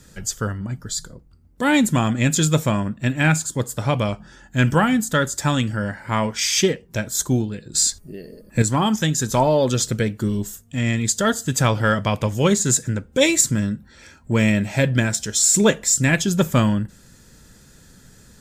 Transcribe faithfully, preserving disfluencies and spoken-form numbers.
It's for a microscope. Brian's mom answers the phone and asks what's the hubba, and Brian starts telling her how shit that school is. Yeah. His mom thinks it's all just a big goof, and he starts to tell her about the voices in the basement when Headmaster Slick snatches the phone